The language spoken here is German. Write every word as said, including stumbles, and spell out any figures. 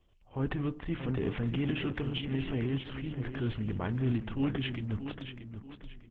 Heute wird sie von der evangelisch-lutherischen Michaelis-Friedenskirchengemeinde liturgisch genutzt.